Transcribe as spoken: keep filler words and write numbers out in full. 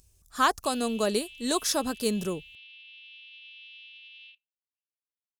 হাতকণঙ্গলে লোকসভা কেন্দ্র